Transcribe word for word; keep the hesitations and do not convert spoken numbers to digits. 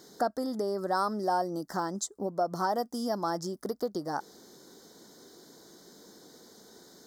ಕಪಿಲ್ ದೇವ್ ರಾಮ್ ಲಾಲ್ ನಿಖಾಂಜ್ ಒಬ್ಬ ಭಾರತೀಯ ಮಾಜಿ ಕ್ರಿಕೆಟಿಗ.